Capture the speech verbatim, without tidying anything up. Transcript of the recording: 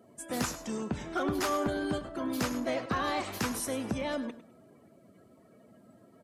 Let's do. I'm gonna look them in their eye and say, yeah.